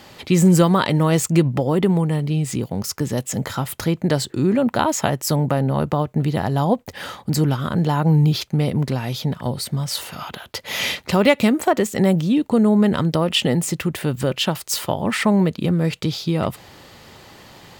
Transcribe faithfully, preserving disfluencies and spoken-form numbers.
diesen Sommer ein neues Gebäudemodernisierungsgesetz in Kraft treten, das Öl- und Gasheizungen bei Neubauten wieder erlaubt und Solaranlagen nicht mehr im gleichen Ausmaß fördert. Claudia Kempfert ist Energieökonomin am Deutschen Institut für Wirtschaftsforschung. Mit ihr möchte ich hier auf